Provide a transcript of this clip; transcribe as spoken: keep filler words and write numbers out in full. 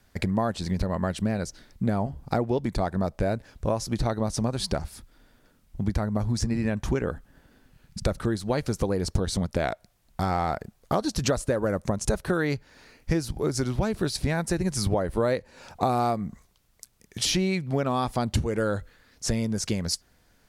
Like in March, he's going to talk about March Madness. No, I will be talking about that, but I'll also be talking about some other stuff. We'll be talking about who's an idiot on Twitter. Steph Curry's wife is the latest person with that. Uh, I'll just address that right up front. Steph Curry, his was it his wife or his fiance? I think it's his wife, right? Um, she went off on Twitter saying this game is